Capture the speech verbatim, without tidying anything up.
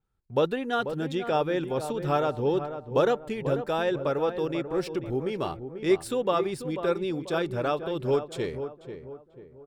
બદ્રીનાથ નજીક આવેલ વસુધારા ધોધ બરફથી ઢંકાયેલ પર્વતોની પૃષ્ઠભૂમિમાં એકસો બાવીસ મીટરની ઊંચાઈ ધરાવતો ધોધ છે.